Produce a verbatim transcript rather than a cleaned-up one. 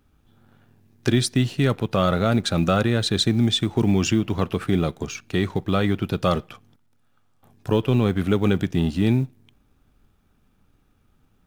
Τρεις στίχοι από τα αργά Ανοιξαντάρια σε σύνδμηση Χουρμουζίου του Χαρτοφύλακος και ηχοπλάγιο του Τετάρτου. Πρώτον, ο επιβλέπων επί την γην,